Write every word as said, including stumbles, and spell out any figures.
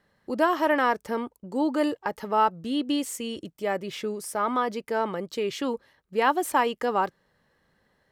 उदाहरणार्थं, गूगल् अथवा बी.बी.सी. इत्यादिषु सामाजिक मञ्चेषु व्यावसायिक वार्ताः